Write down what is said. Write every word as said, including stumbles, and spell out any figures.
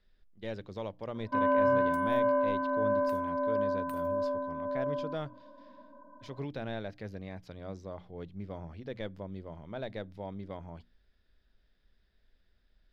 Ugye ezek az alapparaméterek, ez legyen meg egy kondicionált környezetben húsz fokon akármicsoda, és akkor utána el lehet kezdeni játszani azzal, hogy mi van, ha hidegebb van, mi van, ha melegebb van, mi van, ha